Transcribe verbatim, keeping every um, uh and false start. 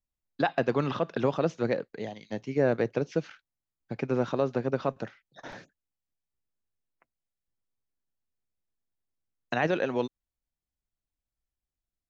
لا ده جون الخط اللي هو خلاص ده بقى- يعني النتيجة بقت ثلاثة صفر، فكده ده خلاص، ده كده خطر. انا عايز اقول والله.